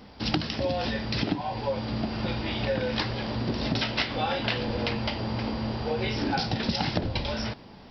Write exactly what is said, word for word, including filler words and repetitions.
project artwork could be uh, divided for this app.